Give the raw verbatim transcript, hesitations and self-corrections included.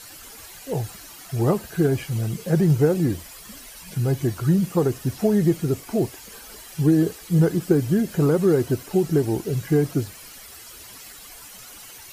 of wealth creation and adding value to make a green product before you get to the port, where, you know, if they do collaborate at port level and create this